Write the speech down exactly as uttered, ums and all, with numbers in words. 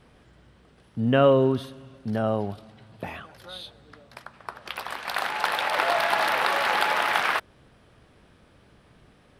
knows no bounds.